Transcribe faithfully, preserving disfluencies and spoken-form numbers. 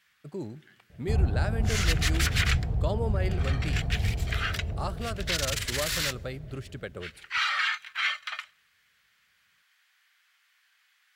కు మీరు లావెండర్ మరియు కామోమైల్ వంటి ఆహ్లాదకర సువాసనలపై దృష్టి పెట్టవచ్చు.